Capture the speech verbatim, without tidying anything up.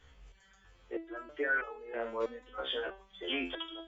de plantear la unidad del movimiento nacional socialista.